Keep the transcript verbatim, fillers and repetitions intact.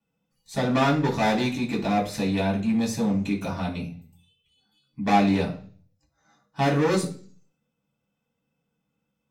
सलमान बुखारी की किताब सैयारगी में से उनकी कहानी। बालिया। हर रोज